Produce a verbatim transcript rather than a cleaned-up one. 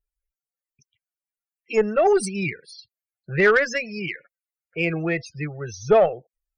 In those years, there is a year in which the result